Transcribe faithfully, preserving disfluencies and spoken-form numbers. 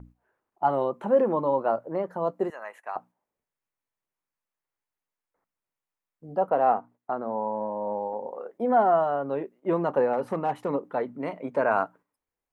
あの、食べるものがね、変わってるじゃないすか。だから、あの、今の世ん中ではそんな人のがいね、いたら